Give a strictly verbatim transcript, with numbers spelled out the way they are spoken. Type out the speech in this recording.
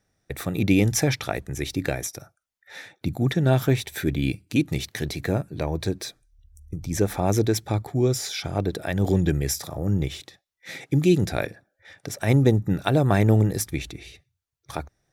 Von Ideen zerstreiten sich die Geister. Die gute Nachricht für die Geht-nicht-Kritiker lautet: In dieser Phase des Parcours schadet eine Runde Misstrauen nicht. Im Gegenteil, das Einbinden aller Meinungen ist wichtig.